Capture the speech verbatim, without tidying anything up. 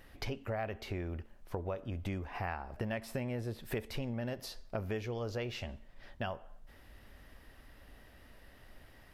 Take gratitude for what you do have. The next thing is, is fifteen minutes of visualization. Now,